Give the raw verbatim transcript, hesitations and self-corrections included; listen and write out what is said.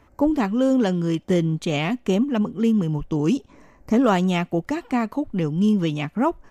Cung Thạc Lương là người tình trẻ kém Lâm Ức Liên mười một tuổi. Thể loại nhạc của các ca khúc đều nghiêng về nhạc rock,